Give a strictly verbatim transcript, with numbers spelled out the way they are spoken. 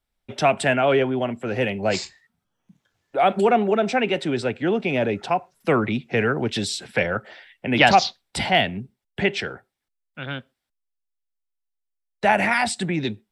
top ten. Oh yeah, we want him for the hitting. Like I'm, what I'm what I'm trying to get to is like you're looking at a top thirty hitter, which is fair, and a yes. top ten pitcher. Mm-hmm. That has to be the